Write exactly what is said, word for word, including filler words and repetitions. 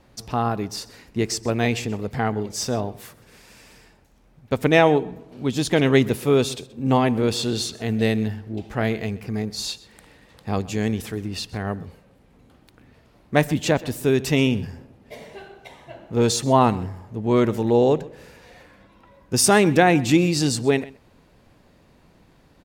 part, it's the explanation of the parable itself. But for now, we're just going to read the first nine verses and then we'll pray and commence our journey through this parable. Matthew chapter thirteen, verse one, the word of the Lord. The same day Jesus went